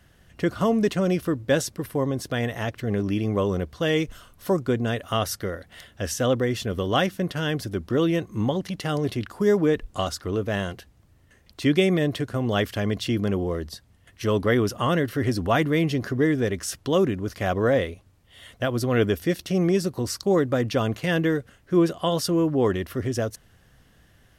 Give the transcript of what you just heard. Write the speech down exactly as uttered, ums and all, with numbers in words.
took home the Tony for Best Performance by an Actor in a Leading Role in a Play for Goodnight Oscar, a celebration of the life and times of the brilliant, multi-talented queer wit Oscar Levant. Two gay men took home Lifetime Achievement Awards. Joel Grey was honored for his wide-ranging career that exploded with Cabaret. That was one of the fifteen musicals scored by John Kander, who was also awarded for his outstanding